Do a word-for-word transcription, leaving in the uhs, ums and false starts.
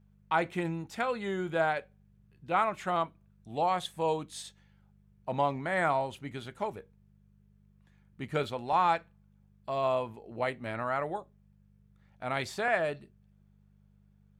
I can tell you that Donald Trump lost votes among males because of COVID, because a lot of white men are out of work. And I said,